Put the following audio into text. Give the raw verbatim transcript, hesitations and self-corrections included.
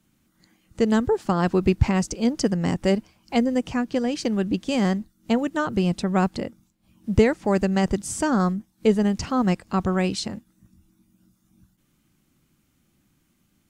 The number five would be passed into the method, and then the calculation would begin and would not be interrupted. Therefore, the method sum is an atomic operation.